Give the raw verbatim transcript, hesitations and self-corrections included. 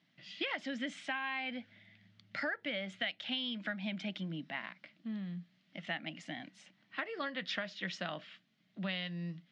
Yeah, so it was this side purpose that came from him taking me back, mm. if that makes sense. How do you learn to trust yourself when